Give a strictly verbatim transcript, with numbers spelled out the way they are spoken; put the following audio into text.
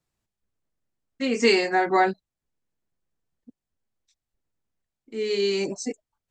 Sí, sí, tal cual. Y sí,